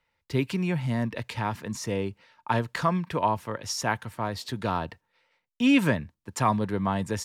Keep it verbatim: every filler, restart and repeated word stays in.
Take in your hand a calf and say, I have come to offer a sacrifice to God. Even, the Talmud reminds us,